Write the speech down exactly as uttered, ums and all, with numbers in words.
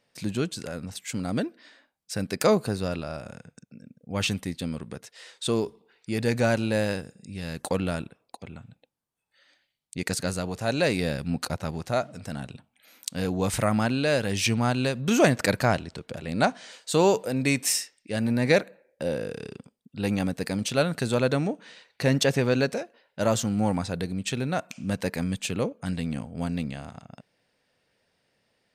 ልጆች ህፃናቶች ምናምን ሰንጥቀው ከዛላ ዋሽንግተን ጀመሩበት ሶ የደጋለ የቆላል ቆላል የቀዝቃዛ ቦታ አለ የሙቃታ ቦታ እንትን አለ ወፍራም አለ ረጅም አለ ብዙ አይነት ቀርከሃ አለ ኢትዮጵያ ላይና ሶ እንዴት ያን ነገር ለኛ መጠቀም እንችላለን ከዛላ ደግሞ ከእንጨት የበለጠ ራሱን ሞር ማሳደግ የሚችልና መጠቀም የምችለው አንደኛው ዋነኛ